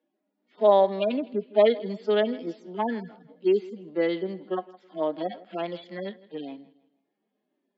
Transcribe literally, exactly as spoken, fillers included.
For many people, insurance is one basic building block for the financial plan.